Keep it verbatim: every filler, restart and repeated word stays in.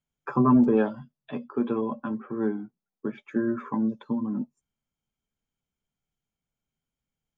Colombia, Ecuador and Peru withdrew from the tournament.